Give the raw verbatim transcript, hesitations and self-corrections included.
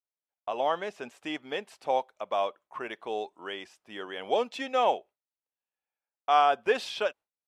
Alarmist and Steve Mintz talk about critical race theory. And won't you know, uh, this sh-